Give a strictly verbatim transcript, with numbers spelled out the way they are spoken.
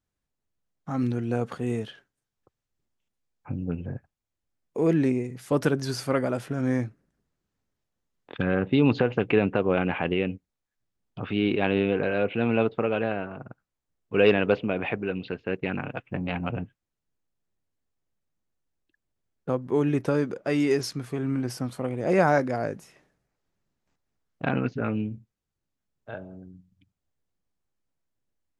الحمد لله بخير. الحمد لله. قول لي الفترة دي بتتفرج على افلام ايه؟ ففي مسلسل كده متابعه يعني حاليا، او في يعني الافلام اللي أنا بتفرج عليها قليل. انا بسمع بحب المسلسلات يعني على الافلام يعني ولا. طب قول لي، طيب اي اسم فيلم لسه متفرج عليه، اي حاجة عادي. يعني مثلا آه،